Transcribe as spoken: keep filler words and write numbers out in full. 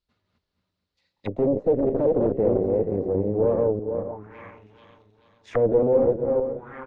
It didn't take a couple of days, it was whoa, whoa. Furthermore,